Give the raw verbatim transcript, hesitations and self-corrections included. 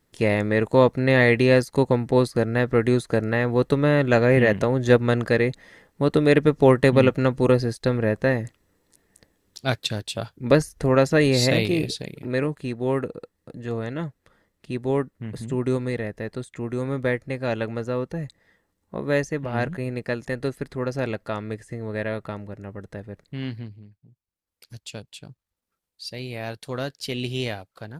क्या है, मेरे को अपने आइडियाज़ को कंपोज करना है, प्रोड्यूस करना है, वो तो मैं लगा ही हम्म। रहता हूँ जब मन करे। वो तो मेरे पे पोर्टेबल हम्म। अपना पूरा सिस्टम रहता है। अच्छा अच्छा। बस थोड़ा सा ये है सही कि है सही है। मेरे को कीबोर्ड जो है ना, कीबोर्ड हम्म। हम्म। स्टूडियो में ही रहता है, तो स्टूडियो में बैठने का अलग मज़ा होता है। और वैसे बाहर हम्म। कहीं निकलते हैं तो फिर थोड़ा सा अलग काम, मिक्सिंग वगैरह का काम करना पड़ता है फिर। हम्म। हम्म। हम्म। हम्म। अच्छा अच्छा। सही है यार, थोड़ा चिल ही है आपका ना।